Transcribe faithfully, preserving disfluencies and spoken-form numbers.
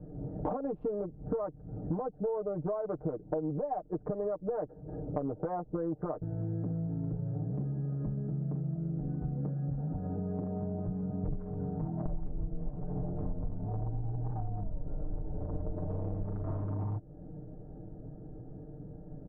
punishing the truck much more than a driver could. And that is coming up next on the Fast Lane Truck.